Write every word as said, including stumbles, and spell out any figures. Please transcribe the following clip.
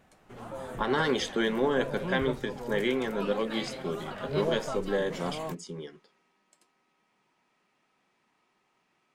Она — ничто иное, как камень преткновения на дороге истории, который ослабляет наш континент.